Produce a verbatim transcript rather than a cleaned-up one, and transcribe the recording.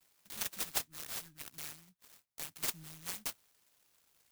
right now, at this moment.